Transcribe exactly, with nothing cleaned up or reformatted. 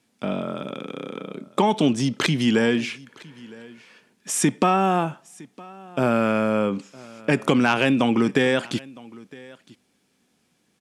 Euh, quand on dit privilège, c'est pas euh, être comme la reine d'Angleterre qui